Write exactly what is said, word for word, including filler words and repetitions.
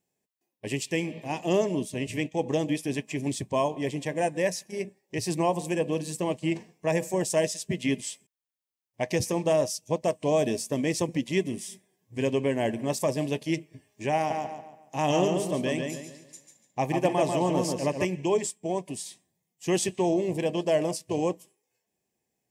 A gente tem, há anos, a gente vem cobrando isso do Executivo Municipal e a gente agradece que esses novos vereadores estão aqui para reforçar esses pedidos. A questão das rotatórias também são pedidos, vereador Bernardo, que nós fazemos aqui já há anos também. A Avenida Amazonas, ela tem dois pontos. O senhor citou um, o vereador Darlan citou outro.